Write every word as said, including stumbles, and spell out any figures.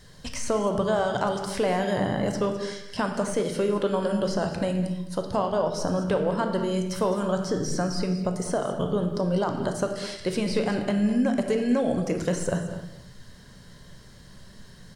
och berör allt fler. Jag tror Kantar Sifo gjorde någon undersökning för ett par år sedan och då hade vi tvåhundratusen sympatisörer runt om i landet. Så att det finns ju en, en, ett enormt intresse.